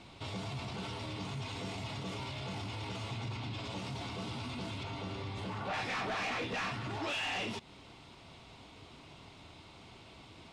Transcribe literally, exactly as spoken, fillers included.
Wait!